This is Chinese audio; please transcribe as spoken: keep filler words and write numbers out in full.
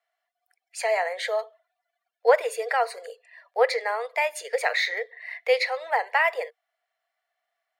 萧亚文说，我得先告诉你，我只能待几个小时，得乘晚八点。